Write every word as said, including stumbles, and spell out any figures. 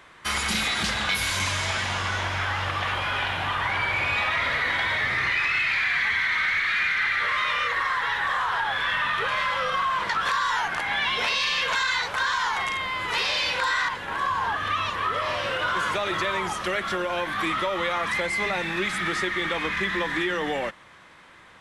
Ollie Jennings, director of the Galway Arts Festival and recent recipient of a People of the Year award.